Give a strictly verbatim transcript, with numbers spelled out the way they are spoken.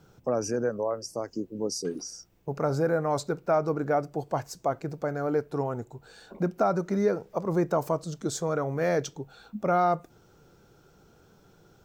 Prazer enorme estar aqui com vocês. O prazer é nosso, deputado. Obrigado por participar aqui do painel eletrônico. Deputado, eu queria aproveitar o fato de que o senhor é um médico para